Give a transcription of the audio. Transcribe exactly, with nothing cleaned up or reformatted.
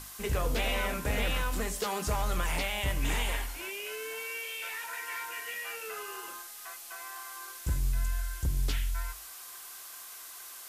They go bam, bam, Flintstones all in my hand, man.